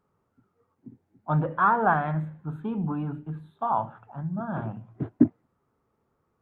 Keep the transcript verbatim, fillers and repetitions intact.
On the islands, the sea breeze is soft and mild.